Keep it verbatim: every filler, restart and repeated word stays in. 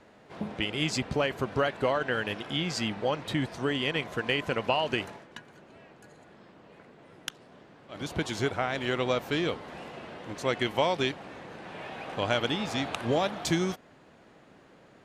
Be an easy play for Brett Gardner and an easy one two three inning for Nathan Eovaldi. Oh, this pitch is hit high in the air to left field. Looks like Eovaldi will have an easy one two.